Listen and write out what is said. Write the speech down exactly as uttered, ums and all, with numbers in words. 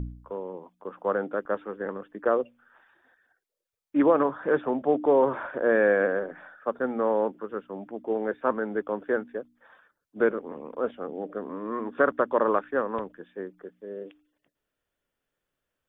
co, cos cuarenta casos diagnosticados. E, bueno, eso, un pouco eh, facendo, pues eso, un pouco un examen de conciencia, ver, eso, certa correlación, non? Que se, que se